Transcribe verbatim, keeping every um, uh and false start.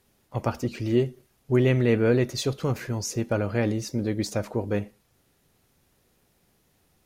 En particulier, William Label était surtout influencé par le réalisme de Gustave Courbet.